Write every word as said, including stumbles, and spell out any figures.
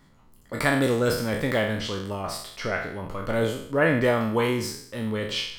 I kind of made a list, and I think I eventually lost track at one point, but I was writing down ways in which